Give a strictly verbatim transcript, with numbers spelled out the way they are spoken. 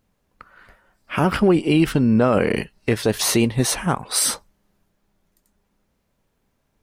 How can we even know if they've seen his house?